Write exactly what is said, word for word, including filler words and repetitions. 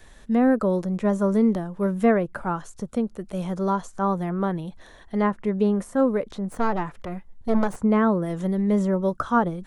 Marigold and Dressalinda were very cross to think that they had lost all their money, and after being so rich and sought after, they must now live in a miserable cottage.